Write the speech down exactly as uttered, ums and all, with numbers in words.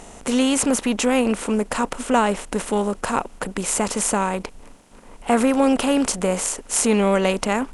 The lees must be drained from the cup of life before the cup could be set aside. Everyone came to this, sooner or later.